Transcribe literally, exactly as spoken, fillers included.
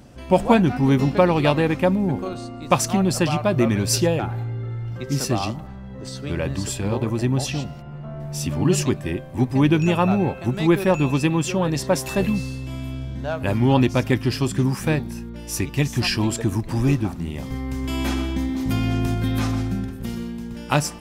Pourquoi ne pouvez-vous pas le regarder avec amour? Parce qu'il ne s'agit pas d'aimer le ciel, il s'agit de la douceur de vos émotions. Si vous le souhaitez, vous pouvez devenir amour, vous pouvez faire de vos émotions un espace très doux. L'amour n'est pas quelque chose que vous faites, c'est quelque chose que vous pouvez devenir.